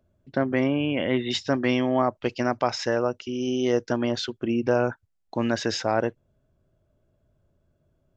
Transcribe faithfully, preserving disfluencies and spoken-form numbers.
Também existe também uma pequena parcela que é, também é suprida quando necessária.